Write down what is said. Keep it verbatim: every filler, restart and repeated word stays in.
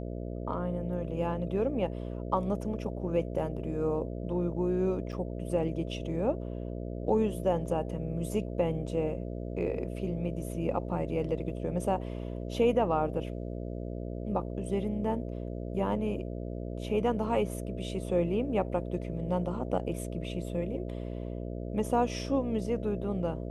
Aynen öyle. Yani diyorum ya, anlatımı çok kuvvetlendiriyor. Duyguyu çok güzel geçiriyor. O yüzden zaten müzik bence e, filmi, diziyi apayrı yerlere götürüyor. Mesela şey de vardır. Bak üzerinden, yani şeyden daha eski bir şey söyleyeyim. Yaprak Dökümü'nden daha da eski bir şey söyleyeyim. Mesela şu müziği duyduğunda